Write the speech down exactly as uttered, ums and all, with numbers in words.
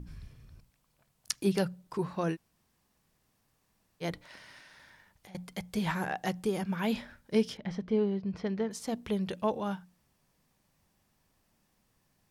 ikke at kunne holde, at, at, at, det, har, at det er mig, ikke? Altså, det er jo en tendens til at blinde over